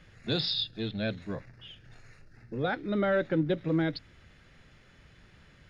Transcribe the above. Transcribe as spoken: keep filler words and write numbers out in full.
This is Ned Brooks. Latin American diplomats